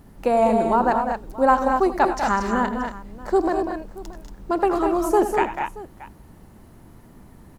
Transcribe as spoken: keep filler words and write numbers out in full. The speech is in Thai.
แกหรือว่าแบบเวลาเขาคุยกับฉันอะคือมันมันเป็นความรู้สึกอะ